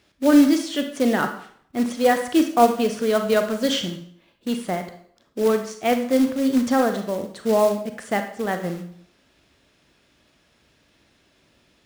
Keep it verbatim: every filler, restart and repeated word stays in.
One district's enough, and Sviazhsky's obviously of the opposition, he said, words evidently intelligible to all except Levin.